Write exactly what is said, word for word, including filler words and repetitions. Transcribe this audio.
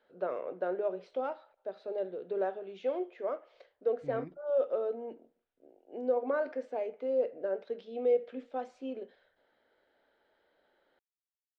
dans, dans leur histoire personnelle de, de la religion, tu vois. Donc c'est un peu Mhm. euh, n- normal que ça a été, entre guillemets, plus facile